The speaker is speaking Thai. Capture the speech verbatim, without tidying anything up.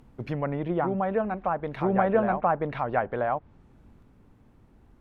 พิมพ์วันนี้หรือยังรู้ไหมเรื่องนั้นกลายเป็นข่าวรู้ไหมเรื่องนั้นกลายเป็นข่าวใหญ่ไปแล้ว